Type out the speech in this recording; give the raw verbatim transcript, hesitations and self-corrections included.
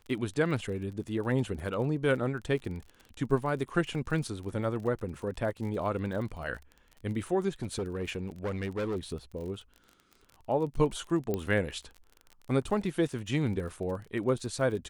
It was demonstrated that the arrangement had only been undertaken to provide the Christian princes with another weapon for attacking the Ottoman Empire, and before this consideration, one may readily suppose, all of Pope's scruples vanished. On the twenty-fifth of June, therefore, it was decided